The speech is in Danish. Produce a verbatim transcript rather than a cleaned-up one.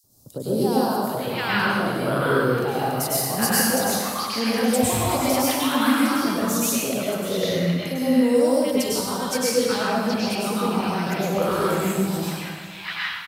På det her, på det her, på det her, på det her,